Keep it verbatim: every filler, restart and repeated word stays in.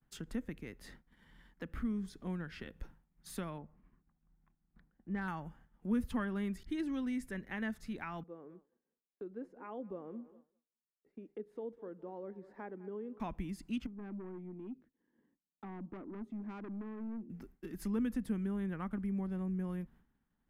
certificate that proves ownership. So now with Tory Lanez, he's released an N F T album. So this album, he it sold for a dollar. He's had a million copies. Each of them were unique. Uh, but once you had a million, it's limited to a million. They're not going to be more than a million.